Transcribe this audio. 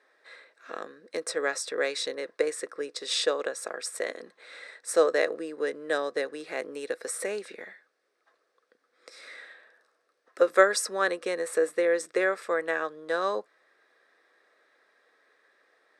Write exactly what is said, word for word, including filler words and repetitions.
um, into restoration. It basically just showed us our sin so that we would know that we had need of a Savior. But verse one again, it says, there is therefore now no